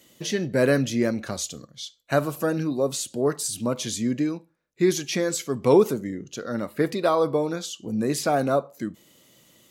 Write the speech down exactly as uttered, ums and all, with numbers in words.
Attention BetMGM customers. Have a friend who loves sports as much as you do? Here's a chance for both of you to earn a fifty dollars bonus when they sign up through